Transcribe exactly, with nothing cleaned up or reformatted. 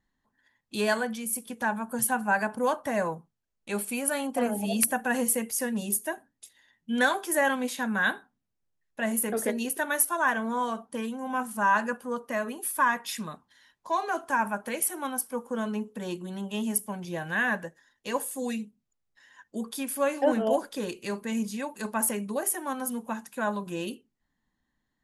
E ela disse que estava com essa vaga para o hotel. Eu fiz a Aham. entrevista para recepcionista, não quiseram me chamar para Ok. recepcionista, mas falaram: Ó, tem uma vaga para o hotel em Fátima. Como eu estava três semanas procurando emprego e ninguém respondia nada, eu fui. O que foi ruim, Aham. porque eu perdi, o- eu passei duas semanas no quarto que eu aluguei.